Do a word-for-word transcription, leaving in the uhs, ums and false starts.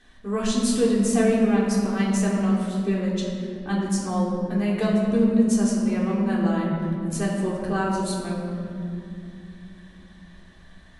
The Russians stood in serried ranks behind Semenov's village and its knoll, and their guns boomed incessantly along their line and sent forth clouds of smoke.